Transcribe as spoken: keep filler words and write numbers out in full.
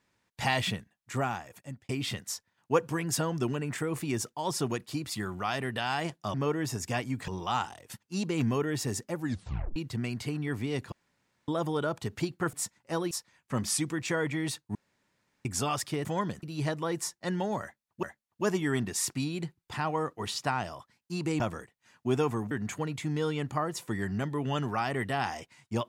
Passion, drive, and patience. What brings home the winning trophy is also what keeps your ride or die. eBay Motors has got you alive. eBay Motors has everything you need to maintain your vehicle. Level it up to peak performance, L E Ds, from superchargers, exhaust kit, performance, L E D headlights, and more. Whether you're into speed, power, or style, eBay covered. With over one hundred twenty-two million parts for your number one ride or die, you'll